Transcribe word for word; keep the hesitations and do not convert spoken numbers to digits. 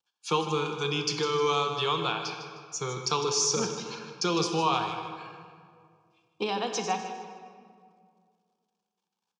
felt the, the need to go uh, beyond that. So tell us, uh, tell us why. Yeah, that's exactly.